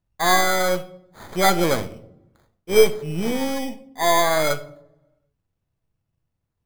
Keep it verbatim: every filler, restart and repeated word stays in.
are struggling, if you are